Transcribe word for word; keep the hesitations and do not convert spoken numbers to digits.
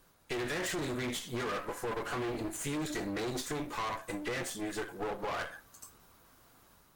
It eventually reached Europe before becoming infused in mainstream pop and dance music worldwide.